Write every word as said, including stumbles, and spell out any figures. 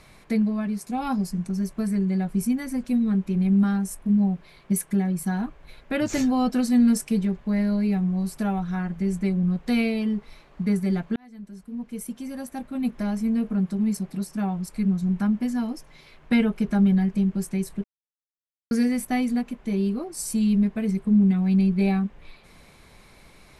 tengo varios trabajos, entonces pues el de la oficina es el que me mantiene más como esclavizada, pero tengo otros en los que yo puedo, digamos, trabajar desde un hotel, desde la playa, entonces como que sí quisiera estar conectada haciendo de pronto mis otros trabajos que no son tan pesados, pero que también al tiempo esté disfrutando. Entonces esta isla que te digo, sí me parece como una buena idea